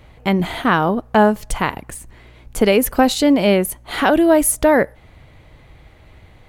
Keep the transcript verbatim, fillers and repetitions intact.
and how of tags. Today's question is, how do I start?